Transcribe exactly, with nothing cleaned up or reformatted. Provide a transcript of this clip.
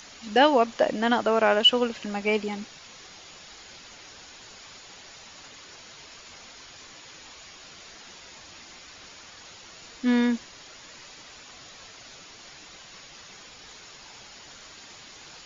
ده وابدأ ان انا ادور على شغل في المجال يعني. امم